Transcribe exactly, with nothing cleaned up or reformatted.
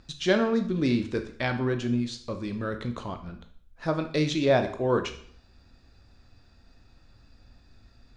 It's generally believed that the Aborigines of the American continent have an Asiatic origin.